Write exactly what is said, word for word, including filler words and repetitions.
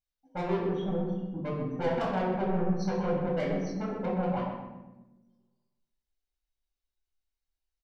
weil ich mich über die Vorbereitungen zur Konferenz von Ottawa